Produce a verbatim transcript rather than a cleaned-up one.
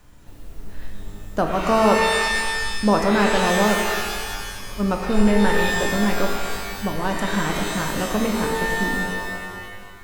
แต่ว่าก็บอกเจ้านายไปแล้วว่ามันมาเพิ่มได้ไหมแต่เจ้านายก็บอกว่าจะหาจะหาแล้วก็ไม่หาสักที